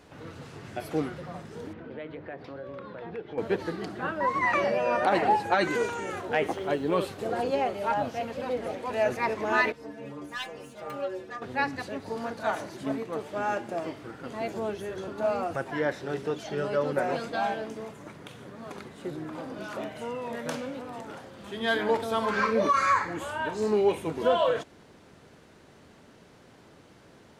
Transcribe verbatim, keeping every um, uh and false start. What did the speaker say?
Ascund. Vede acasă, mă răvin. Haideți, haideți. Haideți. Haideți, nu o să te la ele, crească mare. Crească cu mâncare. Spăritul fata. Hai, Boże, ajută. Matias, noi toți și eu de una, nu? Cine are loc seamă de unul? De unul o sobă.